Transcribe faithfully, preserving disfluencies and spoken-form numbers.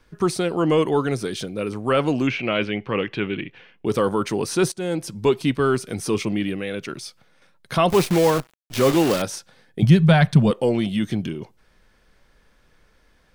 percent remote organization that is revolutionizing productivity with our virtual assistants, bookkeepers, and social media managers. Accomplish more, juggle less, and get back to what only you can do.